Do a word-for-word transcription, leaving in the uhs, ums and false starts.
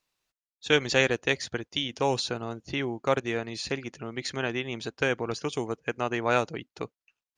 Söömishäirete ekspert T. Dawson on Thew Guardianis selgitanud, miks mõned inimesed tõepoolest usuvad, et nad ei vaja toitu.